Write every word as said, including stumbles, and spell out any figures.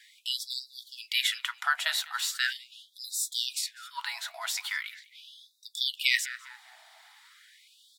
It was not a recommendation to purchase or sell any stocks, holdings, or securities. The podcast